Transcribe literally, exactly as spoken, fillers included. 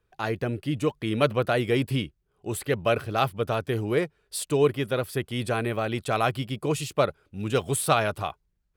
Item کی جو قیمت بتائی گئی تھی اس کے برخلاف بتاتے ہوئے اسٹور کی طرف سے کی جانے والی چالاکی کی کوشش پر مجھے غصہ آیا تھا۔